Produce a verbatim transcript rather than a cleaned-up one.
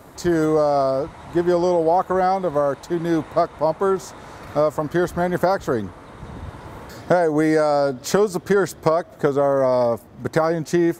to uh, give you a little walk around of our two new puck pumpers uh, from Pierce Manufacturing. Hey, we uh, chose the Pierce puck because our uh, battalion chief